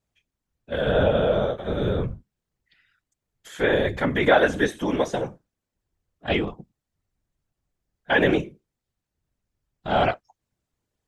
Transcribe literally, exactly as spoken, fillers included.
آه، في كان بيجي على سبيستون مثلا. ايوه. انمي. آه لا.